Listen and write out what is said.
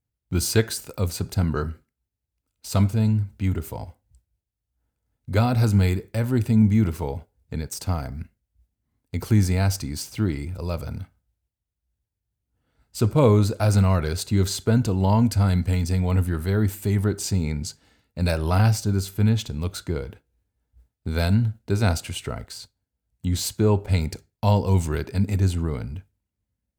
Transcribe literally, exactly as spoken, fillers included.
The sixth of September. Something beautiful. God has made everything beautiful in its time. Ecclesiastes three eleven. Suppose, as an artist, you have spent a long time painting one of your very favorite scenes, and at last it is finished and looks good. Then disaster strikes. You spill paint all over it, and it is ruined.